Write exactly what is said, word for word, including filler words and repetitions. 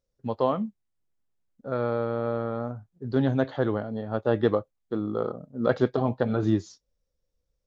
مطاعم. آه، الدنيا هناك حلوة يعني، هتعجبك. ال- الأكل بتاعهم كان لذيذ.